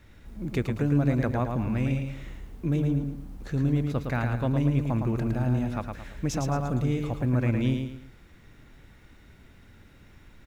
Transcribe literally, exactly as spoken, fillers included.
เกี่ยวกับเรื่องมะเร็งแต่ว่าผมไม่ไม่คือไม่มีประสบการณ์แล้วก็ไม่มีความรู้ทางด้านนี้ครับไม่ทราบว่าคนที่เขาเป็นมะเร็งนี้